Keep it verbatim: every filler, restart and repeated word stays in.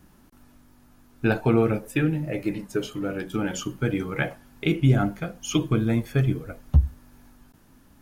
La colorazione è grigia sulla regione superiore e bianca su quella inferiore.